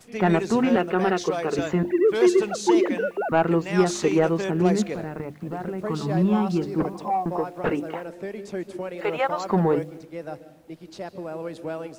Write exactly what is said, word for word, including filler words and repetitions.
Canatur y la Cámara Costarricense dar los días feriados al lunes para reactivar la economía y el turismo en Costa Rica. Feriados como el